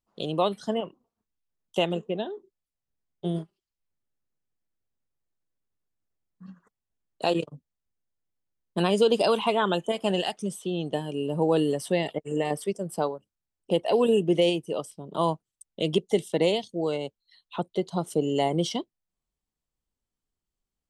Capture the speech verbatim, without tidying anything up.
يعني باقعد اتخانق. تعمل كده. امم. ايوه. انا عايزه اقول لك اول حاجه عملتها كان الاكل الصيني ده اللي هو السوي... السويت اند ساور. كانت اول بدايتي اصلا. اه جبت الفراخ وحطيتها في النشا.